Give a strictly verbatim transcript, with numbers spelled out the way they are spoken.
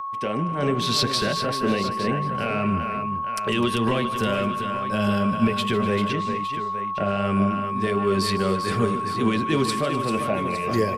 done, and it was a success. That's the main thing. Um, it was a right um, um, mixture of ages. Um, there was, you know, it was, it was, it was fun for the family. Yeah.